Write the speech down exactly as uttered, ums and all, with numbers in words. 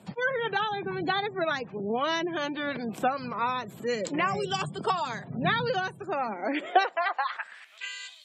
four hundred dollars and we got it for like one hundred and something odd cents. Now we lost the car. Now we lost the car.